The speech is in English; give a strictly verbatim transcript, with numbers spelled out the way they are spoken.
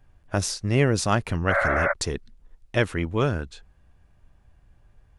as near as I can recollect it, every word.